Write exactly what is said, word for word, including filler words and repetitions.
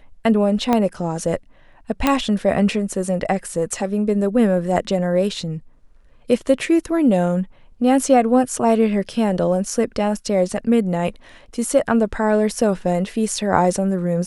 and one china closet, a passion for entrances and exits having been the whim of that generation. If the truth were known, Nancy had once lighted her candle and slipped downstairs at midnight to sit on the parlor sofa and feast her eyes on the rooms